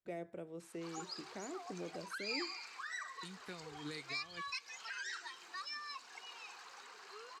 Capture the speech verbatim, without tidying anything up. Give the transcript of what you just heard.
lugar pra você ficar, acomodação? Então, o legal é que